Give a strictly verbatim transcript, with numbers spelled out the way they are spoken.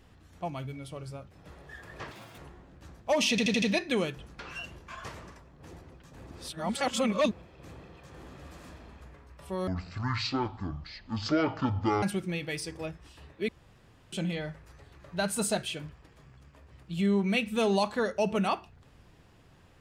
Oh my goodness, what is that? Oh shit, shit, shit, she did do it! I'm starting to for three seconds. It's like a dance with me, basically. Here. That's deception. You make the locker open up,